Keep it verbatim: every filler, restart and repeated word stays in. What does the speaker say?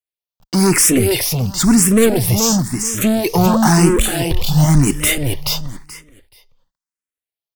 Excellent. Excellent. So what is the name of this? V O I P Planet.